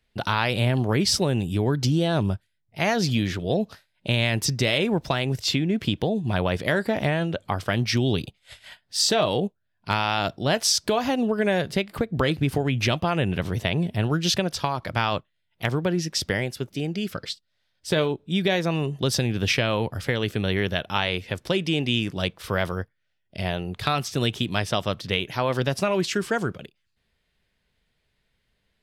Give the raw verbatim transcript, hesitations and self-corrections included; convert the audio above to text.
I am Raceland, your D M, as usual, and today we're playing with two new people, my wife Erica and our friend Julie. So uh, let's go ahead and we're going to take a quick break before we jump on into everything, and we're just going to talk about everybody's experience with D and D first. So you guys on listening to the show are fairly familiar that I have played D and D like forever and constantly keep myself up to date. However, that's not always true for everybody.